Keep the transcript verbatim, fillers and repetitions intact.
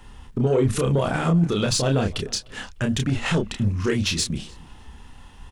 The more infirm I am, the less I like it, and to be helped enrages me.